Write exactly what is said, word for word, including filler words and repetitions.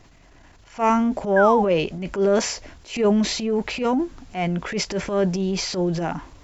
Fang Kuo Wei Nicholas Cheong Siew Keong and Christopher De Souza